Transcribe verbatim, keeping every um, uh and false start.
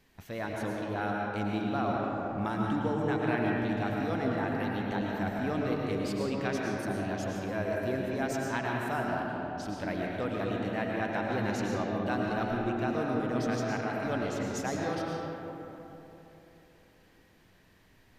La fe Antzoquia en Bilbao mantuvo una gran implicación en la revitalización de Eusko Ikaskuntza y la Sociedad de Ciencias Aranzadi. Su trayectoria literaria también ha sido abundante, ha publicado numerosas narraciones, ensayos